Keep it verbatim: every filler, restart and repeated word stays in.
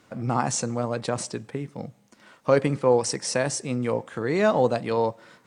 nice and well-adjusted people. Hoping for success in your career or that your